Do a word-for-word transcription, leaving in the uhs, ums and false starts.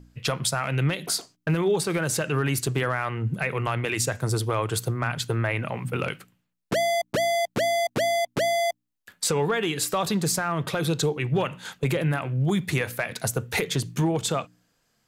it jumps out in the mix. And then we're also going to set the release to be around eight or nine milliseconds as well, just to match the main envelope. So already it's starting to sound closer to what we want. We're getting that whoopy effect as the pitch is brought up.